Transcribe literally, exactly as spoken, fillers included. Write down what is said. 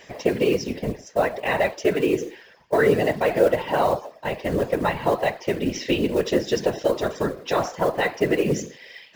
activities. You can select add activities, or even if I go to health, I can look at my health activities feed, which is just a filter for just health activities.